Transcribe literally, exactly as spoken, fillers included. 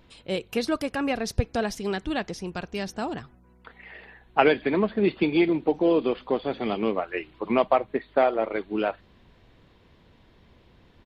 Eh, ¿Qué es lo que cambia respecto a la asignatura que se impartía hasta ahora? A ver, tenemos que distinguir un poco dos cosas en la nueva ley. Por una parte está la regulación